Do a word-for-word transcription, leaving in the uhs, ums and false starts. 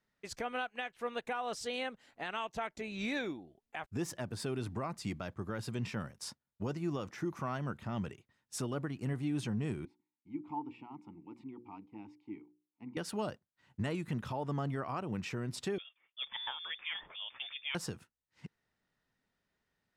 He's coming up next from the Coliseum, and I'll talk to you after. This episode is brought to you by Progressive Insurance. Whether you love true crime or comedy, celebrity interviews or news, you call the shots on what's in your podcast queue. And guess what? Now you can call them on your auto insurance, too. Progressive.